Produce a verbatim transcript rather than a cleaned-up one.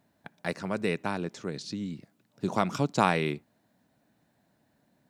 ไอ้คำว่า data literacy คือความเข้าใจ